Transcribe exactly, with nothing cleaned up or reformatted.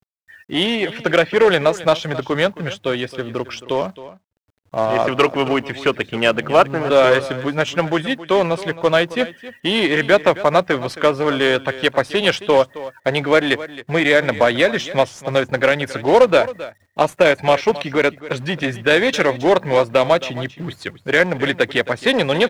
И фотографировали нас с нашими документами, что если вдруг что... Если вдруг вы будете все-таки неадекватными, да, то... если начнем будить, то нас легко найти. И ребята, фанаты, высказывали такие опасения, что они говорили, мы реально боялись, что нас остановят на границе города, оставят маршрутки и говорят, ждите до вечера, в город мы вас до матча не пустим. Реально были такие опасения, но нет,